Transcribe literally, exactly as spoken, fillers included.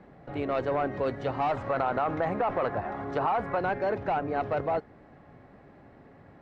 नौजवान को जहाज बनाना महंगा पड़ गया। जहाज बनाकर कामयाब परवाज